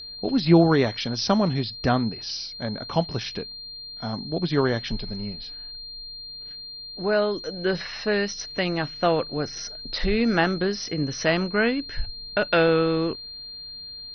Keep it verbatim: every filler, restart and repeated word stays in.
What was your reaction as someone who's done this and accomplished it? Um, what was your reaction to the news? Well, the first thing I thought was two members in the same group. Uh-oh.